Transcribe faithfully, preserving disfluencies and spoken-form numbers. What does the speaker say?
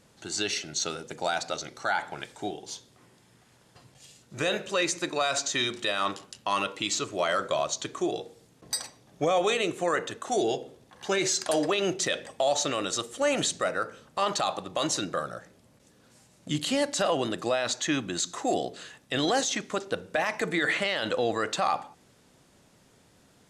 position so that the glass doesn't crack when it cools. Then place the glass tube down on a piece of wire gauze to cool. While waiting for it to cool, place a wingtip, also known as a flame spreader, on top of the Bunsen burner. You can't tell when the glass tube is cool unless you put the back of your hand over top.